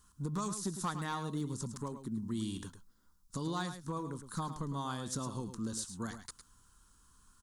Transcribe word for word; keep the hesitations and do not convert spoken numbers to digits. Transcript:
The boasted finality was a broken reed, the lifeboat of compromise a hopeless wreck.